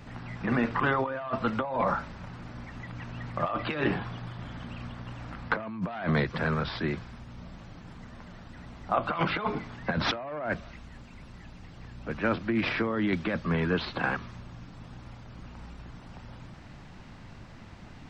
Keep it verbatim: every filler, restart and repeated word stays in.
Give me a clear way out the door, or I'll kill you. Come by me, Tennessee. I'll come shooting. That's all right. But just be sure you get me this time.